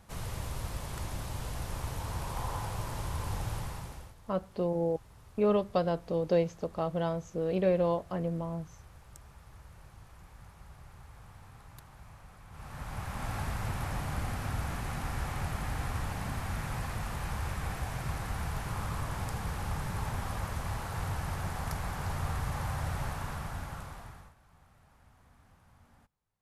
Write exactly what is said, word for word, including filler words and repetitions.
あと、ヨーロッパだとドイツとかフランス、いろいろあります。